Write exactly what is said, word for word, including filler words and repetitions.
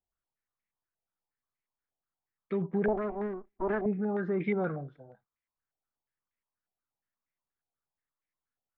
तो पूरा पूरे वीक में बस एक ही बार मिलता है?